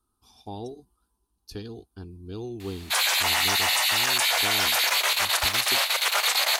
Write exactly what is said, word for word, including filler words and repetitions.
Hull, tail and middle wings are made of hard bone and composite.